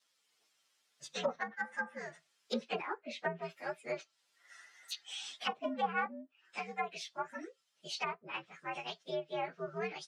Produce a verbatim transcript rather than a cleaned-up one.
Ich bin einfach verwirrt. Ich bin auch gespannt, was draus wird. Katrin, wir haben darüber gesprochen. Wir starten einfach mal direkt. Wir, wir holen euch